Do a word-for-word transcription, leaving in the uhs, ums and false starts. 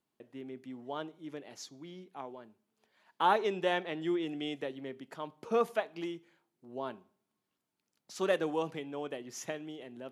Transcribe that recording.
that they may be one even as we are one. I in them and you in me, that you may become perfectly one, so that the world may know that you sent me and love